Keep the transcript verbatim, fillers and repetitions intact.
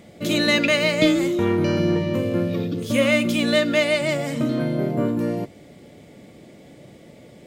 Qu'il aimait, yeah, qu'il aimait.